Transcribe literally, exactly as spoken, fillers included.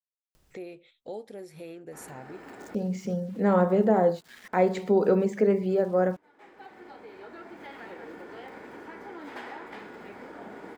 ter outras rendas, sabe? Sim, sim. Não, é verdade. Aí, tipo, eu me inscrevi agora